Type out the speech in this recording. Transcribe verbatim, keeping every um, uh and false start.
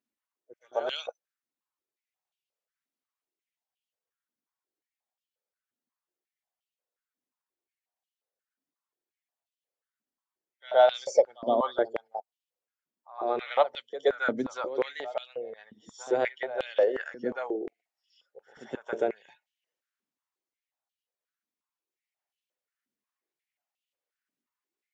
طبيعي. فعلًا لسه كنت هاقول لك أنا آه، أنا جرّبت قبل كده بيتزا إيطالي فعلًا يعني باحسّها كده رقيقة كده و وفي حتّة تانية.